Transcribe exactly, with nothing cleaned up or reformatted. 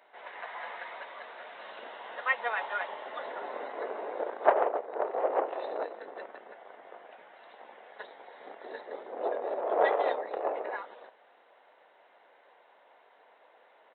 Давай, давай, давай.